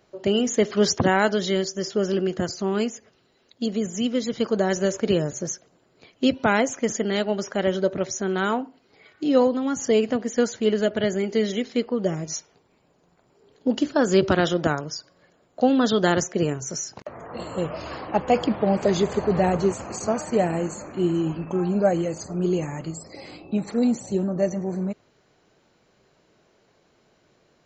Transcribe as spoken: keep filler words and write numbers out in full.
ser frustrado diante de suas limitações e visíveis dificuldades das crianças. E pais que se negam a buscar ajuda profissional e ou não aceitam que seus filhos apresentem dificuldades. O que fazer para ajudá-los? Como ajudar as crianças? É, até que ponto as dificuldades sociais, e incluindo aí as familiares, influenciam no desenvolvimento